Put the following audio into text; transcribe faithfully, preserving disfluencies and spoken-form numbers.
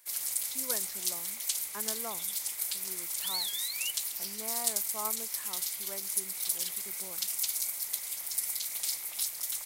She went along and along till he was tired, and near a farmer's house he went into wanted a boy.